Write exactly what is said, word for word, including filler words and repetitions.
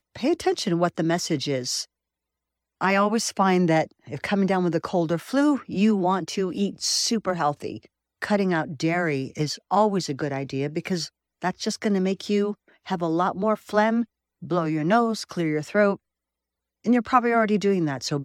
pay attention to what the message is. I always find that if coming down with a cold or flu, you want to eat super healthy. Cutting out dairy is always a good idea because that's just going to make you have a lot more phlegm, blow your nose, clear your throat. And you're probably already doing that, so